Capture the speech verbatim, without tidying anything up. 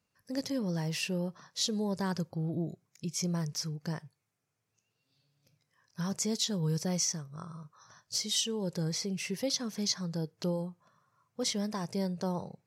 那个对我来说是莫大的鼓舞以及满足感。然后接着我又在想啊，其实我的兴趣非常非常的多，我喜欢打电动，